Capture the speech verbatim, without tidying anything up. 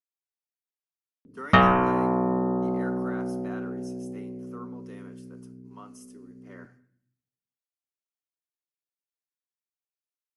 During that leg, the aircraft's battery sustained thermal damage that took months to repair.